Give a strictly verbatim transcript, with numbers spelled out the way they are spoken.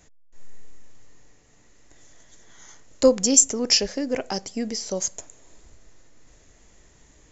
топ десять лучших игр от юбисофт